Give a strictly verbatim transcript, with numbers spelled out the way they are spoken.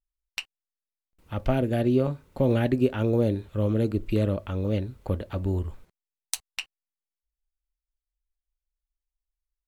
Apar gariyo kong'ad gi ang'wen romre gi piero ang'wen kod aboro.